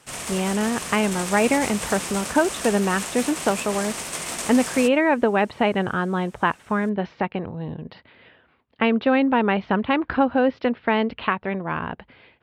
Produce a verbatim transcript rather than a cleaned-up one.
Deanna. I am a writer and personal coach with a master's in social work and the creator of the website and online platform, The Second Wound. I am joined by my sometime co-host and friend, Catherine Robb.